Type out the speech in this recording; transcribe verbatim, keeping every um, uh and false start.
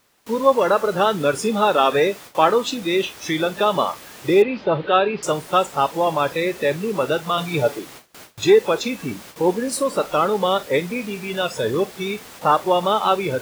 પૂર્વ વડાપ્રધાન નરસિંહા રાવે પાડોશી દેશ શ્રીલંકામાં ડેરી સહકારી સંસ્થા સ્થાપવા માટે તેમની મદદ માંગી હતી, જે પછીથી ઓગણીસો સત્તાણુંમાં એનડીડીબીના સહયોગથી સ્થાપવામાં આવી હતી।